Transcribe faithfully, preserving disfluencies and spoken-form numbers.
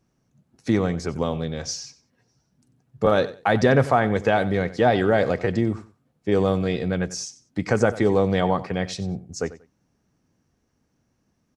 feelings of loneliness. But identifying with that and being like, yeah, you're right. Like I do feel lonely. And then it's because I feel lonely, I want connection. It's like,